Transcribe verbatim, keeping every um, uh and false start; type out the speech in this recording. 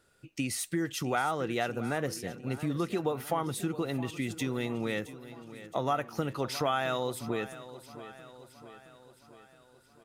the spirituality out of the medicine. And if you look at what pharmaceutical industry is doing with a lot of clinical trials, with